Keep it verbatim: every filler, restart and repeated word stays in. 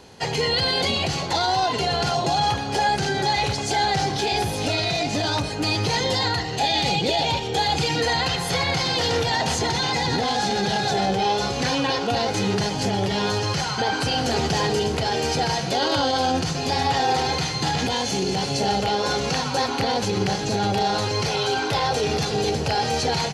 마지막처럼 마지막처럼